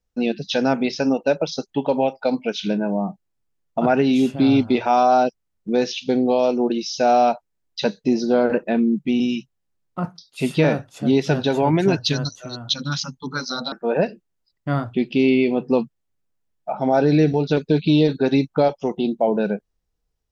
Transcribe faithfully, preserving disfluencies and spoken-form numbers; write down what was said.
नहीं होता, चना बेसन होता है, पर सत्तू का बहुत कम प्रचलन है वहाँ। हमारे अच्छा। UP, Bihar, waste Bengal, Orissa, Chhattisgarh, MP, ठीक है, अच्छा अच्छा ये अच्छा सब अच्छा जगहों में अच्छा ना अच्छा चना, अच्छा। चना सत्तू का ज्यादा तो है। हाँ। क्योंकि मतलब हमारे लिए बोल सकते हो कि ये गरीब का प्रोटीन पाउडर है।